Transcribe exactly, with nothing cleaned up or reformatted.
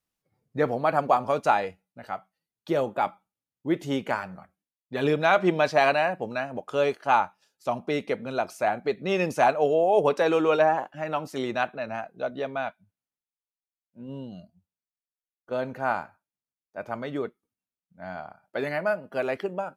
เดี๋ยวผมมาทำความเข้าใจนะครับเกี่ยวกับวิธีการก่อนอย่าลืมนะพิมพ์มาแชร์กันนะผมนะบอกเคยค่ะสองปีเก็บเงินหลักแสนปิดหนี้หนึ่งแสนโอ้โหหัวใจรัวๆเลยฮะให้น้องศิรินัทเนี่ยนะฮะยอดเยี่ยมมากอืมเกินค่ะแต่ทำไม่หยุดอ่าเป็นยังไงบ้างเกิดอะไรขึ้นบ้าง